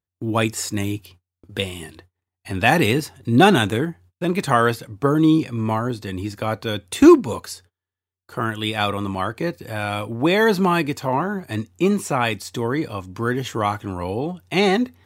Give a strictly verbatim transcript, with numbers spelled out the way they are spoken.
Whitesnake band. And that is none other than guitarist Bernie Marsden. He's got uh, two books currently out on the market. Uh, Where's My Guitar? An Inside Story of British Rock and Roll, and